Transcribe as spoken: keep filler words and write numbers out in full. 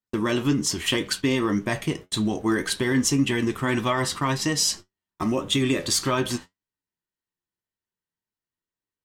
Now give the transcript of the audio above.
the relevance of Shakespeare and Beckett to what we're experiencing during the coronavirus crisis and what Juliet describes as